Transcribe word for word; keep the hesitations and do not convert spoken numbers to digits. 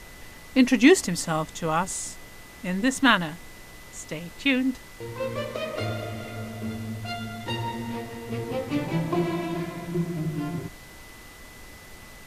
introduced himself to us in this manner. Stay tuned.